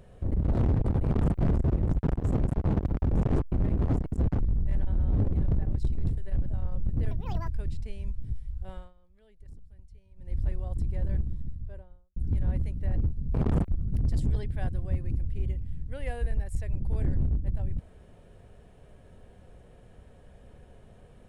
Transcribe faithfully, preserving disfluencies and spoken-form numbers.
And um, you know, that was huge for them. Um, but they're a really well-coached team, um, really disciplined team, and they play well together. But um, you know, I think that just really proud of the way we competed. Really, other than that second quarter, I thought we.